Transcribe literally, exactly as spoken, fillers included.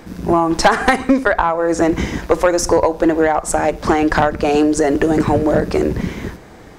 long time for hours, and before the school opened we were outside playing card games and doing homework and